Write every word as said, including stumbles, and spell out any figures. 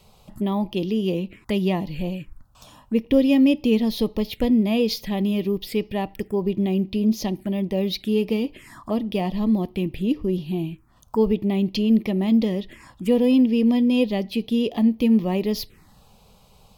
घटनाओं के लिए तैयार है। विक्टोरिया में तेरह सौ पचपन नए स्थानीय रूप से प्राप्त कोविड नाइन्टीन संक्रमण दर्ज किए गए और ग्यारह मौतें भी हुई हैं। कोविड नाइन्टीन कमांडर जोरोइन वीमर ने राज्य की अंतिम वायरस